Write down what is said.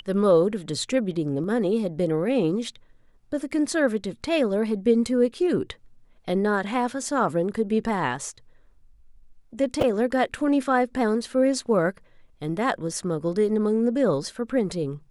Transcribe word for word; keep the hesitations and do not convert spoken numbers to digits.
The mode of distributing the money had been arranged, but the conservative tailor had been too acute, and not half a sovereign could be passed. The tailor got twenty-five pounds for his work, and that was smuggled in among the bills for printing.